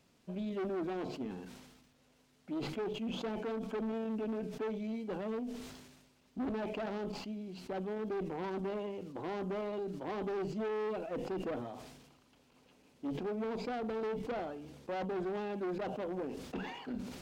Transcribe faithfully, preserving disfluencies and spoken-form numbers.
vie de nos anciens. Puisque sur cinquante communes de notre pays, il y en a quarante-six avons des brandais, brandelles, brandesières, et cetera. Nous trouvions ça dans les tailles, pas besoin de zapparouer.